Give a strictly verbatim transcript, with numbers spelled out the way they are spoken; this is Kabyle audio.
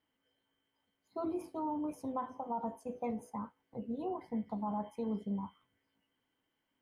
Tuli s wawis-nneɣ tabrat i talsa, d yiwet n tebrat i wezneɣ.